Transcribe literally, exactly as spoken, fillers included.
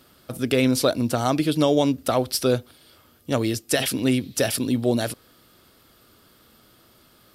the game that's letting them down, because no one doubts that, you know, he has definitely, definitely won everything.